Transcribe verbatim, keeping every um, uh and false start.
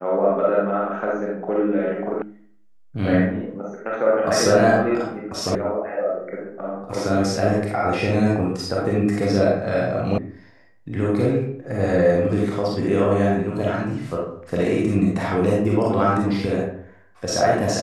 هو بدل ما اخزن كل ريكورد، امم فاهمني؟ بس في نفس الوقت انا اصل عايز انا ابديت اصل الاختيارات بعد كده. اه اصل انا اتفضل. بسالك علشان انا كنت استخدمت كذا لوكال موديل خاص بالاي اي يعني لوكال عندي ف- فلقيت ان التحويلات دي برضه عندي مشكله. فساعتها